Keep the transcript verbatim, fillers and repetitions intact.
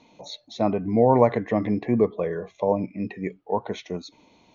sounded more like a drunken tuba player falling into the orchestra's